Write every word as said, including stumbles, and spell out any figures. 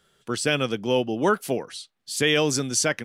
percent of the global workforce. Sales in the second